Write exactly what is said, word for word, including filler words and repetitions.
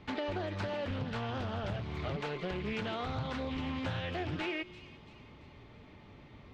தருவார் அவர் வழி நாமும் நடந்தே